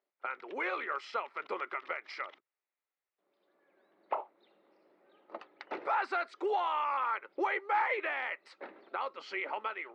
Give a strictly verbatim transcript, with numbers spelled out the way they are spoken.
And will yourself into the convention. Bassett Squad! We made it! Now to see how many